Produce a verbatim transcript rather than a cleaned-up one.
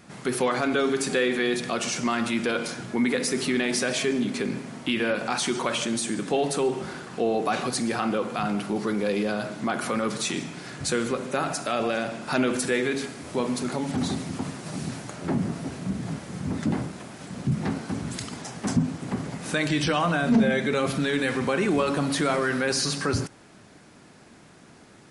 Before I hand over to David, I'll just remind you that when we get to the Q and A session, you can either ask your questions through the portal or by putting your hand up, and we'll bring a uh, microphone over to you. So with that, I'll uh, hand over to David. Welcome to the conference. Thank you, John, and uh, good afternoon, everybody. Welcome to our investors presentation.